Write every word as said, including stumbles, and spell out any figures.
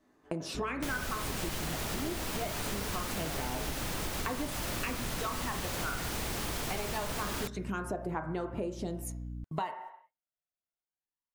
enshrined in our Constitution that we get to participate. I just, I just don't have the time. And I know it's not a Christian concept to have no patience, but